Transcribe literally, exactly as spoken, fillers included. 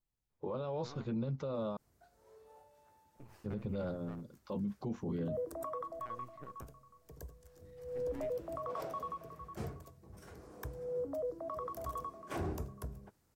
وانا واثق ان انت كده كده طبيب كفو يعني. حبيبي.